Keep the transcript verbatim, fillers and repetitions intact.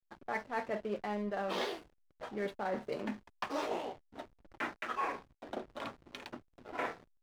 backpack at the end of your side seam.